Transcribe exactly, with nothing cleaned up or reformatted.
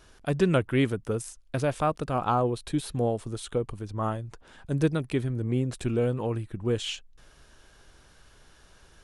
I did not grieve at this, as I felt that our hour was too small for the scope of his mind, and did not give him the means to learn all he could wish.